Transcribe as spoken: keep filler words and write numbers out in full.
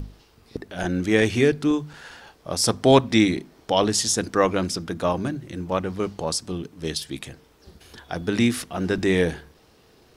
And we are here to uh, support the policies and programs of the government in whatever possible ways we can. I believe under their